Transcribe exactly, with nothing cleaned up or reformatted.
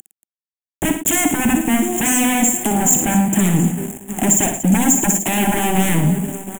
Picture beautiful flowers in the springtime, except most is all year round.